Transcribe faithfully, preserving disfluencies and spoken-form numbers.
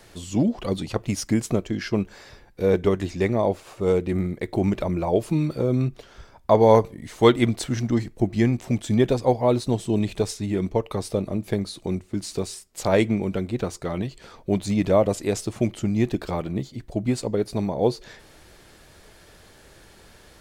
sucht. Also ich habe die Skills natürlich schon äh, deutlich länger auf äh, dem Echo mit am Laufen. Ähm, aber ich wollte eben zwischendurch probieren, funktioniert das auch alles noch so? Nicht, dass du hier im Podcast dann anfängst und willst das zeigen und dann geht das gar nicht. Und siehe da, das erste funktionierte gerade nicht. Ich probiere es aber jetzt nochmal aus.